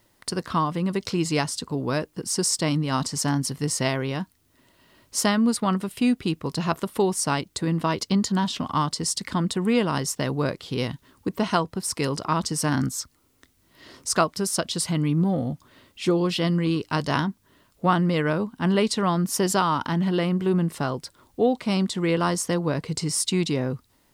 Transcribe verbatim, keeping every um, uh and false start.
to the carving of ecclesiastical work that sustained the artisans of this area, Sem was one of a few people to have the foresight to invite international artists to come to realise their work here with the help of skilled artisans. Sculptors such as Henry Moore, Georges-Henri Adam, Juan Miro, and later on César and Helene Blumenfeld all came to realise their work at his studio.